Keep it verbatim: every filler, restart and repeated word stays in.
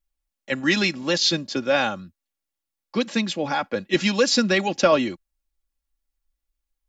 and really listen to them, good things will happen. If you listen, they will tell you.